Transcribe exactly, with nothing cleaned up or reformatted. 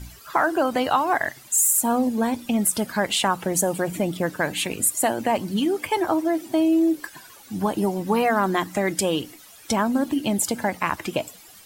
cargo they are. So let Instacart shoppers overthink your groceries so that you can overthink what you'll wear on that third date. Download the Instacart app to get